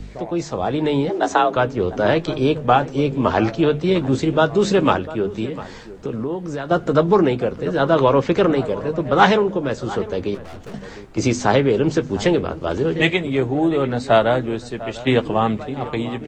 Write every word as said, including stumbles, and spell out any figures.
तो कोई सवाल ही नहीं है। बस औकात ये होता है कि एक बात एक महल की होती है, दूसरी बात दूसरे महल की होती है, तो लोग ज्यादा तदब्बर नहीं करते, ज्यादा गौर व फिक्र नहीं करते, तो बज़ाहिर उनको महसूस होता है कि किसी साहिब इल्म से पूछेंगे बात वाज़ेह हो जाएगी। लेकिन यहूद और नसारा जो इससे पिछली अक़वाम थी,